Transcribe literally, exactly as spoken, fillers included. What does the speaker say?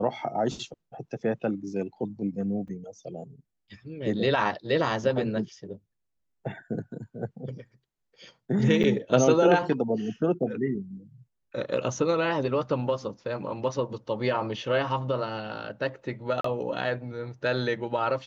اروح اعيش في حته فيها تلج زي القطب الجنوبي مثلا يا عم ليه كده. الع... ليه العذاب بحب. النفسي ده؟ ليه؟ ما انا اصل انا قلت لك رايح كده برضه، قلت له طب ليه؟ اصل انا رايح دلوقتي انبسط، فاهم؟ انبسط بالطبيعه، مش رايح افضل اتكتك بقى وقاعد متلج وما اعرفش